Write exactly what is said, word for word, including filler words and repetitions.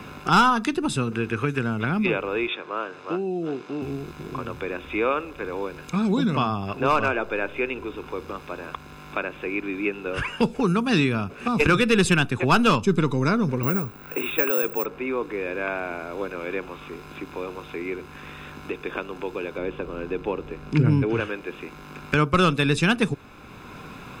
Ah, ¿qué te pasó? ¿Te, te jodiste la, la gamba? Sí, la rodilla, mal, mal. Uh, uh, uh, Con operación, pero bueno. Ah, bueno. Upa, no, upa. no, la operación incluso fue más para... para seguir viviendo. Uh, no me diga. Ah, ¿Pero qué te lesionaste? ¿Jugando? Sí, pero cobraron por lo menos. Y ya lo deportivo quedará... Bueno, veremos si, si podemos seguir despejando un poco la cabeza con el deporte. Claro. Seguramente sí. Pero perdón, ¿te lesionaste jugando?